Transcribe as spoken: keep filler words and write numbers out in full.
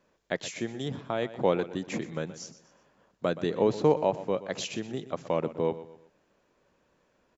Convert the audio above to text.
extremely high quality treatments, but they also offer extremely affordable